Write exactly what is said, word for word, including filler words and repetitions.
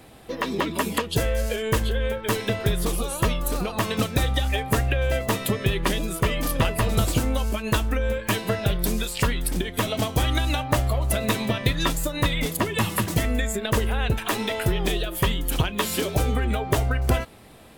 We come to change the place was so sweet. No money, no day, every day, but we make ends meet. And on a string up and a play every night in the street. The girl of a wine and a walk out and them body looks so neat. We have Guinness in our hand and the crane they your feet. And if you're hungry, no worry.